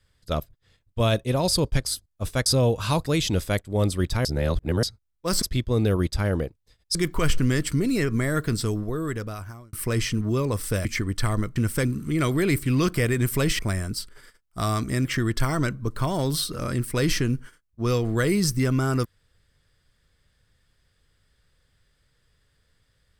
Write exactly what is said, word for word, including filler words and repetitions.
stuff. But it also affects, affects so how calculation affect one's retirement. Numerous well, people in their retirement. It's a good question, Mitch. Many Americans are worried about how inflation will affect your retirement. In effect, you know, really, if you look at it, inflation plans um, in your retirement, because uh, inflation will raise the amount of